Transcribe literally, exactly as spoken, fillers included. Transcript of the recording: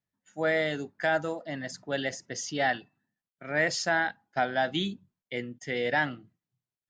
Fue educado en Escuela Especial Reza Pahlaví en Teherán.